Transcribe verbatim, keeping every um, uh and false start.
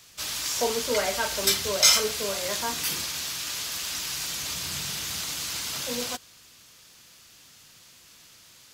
ผมสวยค่ะผมสวยทำสวยนะคะอันนี้